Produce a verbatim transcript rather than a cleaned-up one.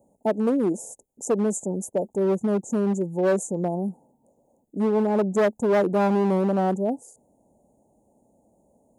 "At least," said Mister Inspector, with no change of voice or manner, "you will not object to write down your name and address?"